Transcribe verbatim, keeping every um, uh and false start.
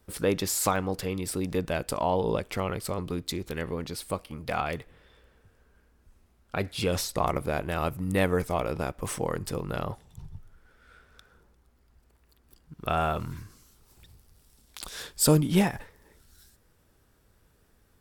if they just simultaneously did that to all electronics on Bluetooth and everyone just fucking died. I just thought of that now. I've never thought of that before until now. Um. So, yeah.